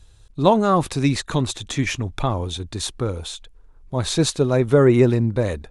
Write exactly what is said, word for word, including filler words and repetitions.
Long after these constitutional powers had dispersed, my sister lay very ill in bed.